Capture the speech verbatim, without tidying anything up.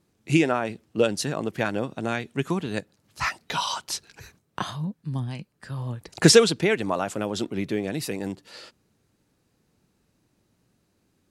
he and I learnt it on the piano, and I recorded it. Thank God. Oh, my God. Because there was a period in my life when I wasn't really doing anything, and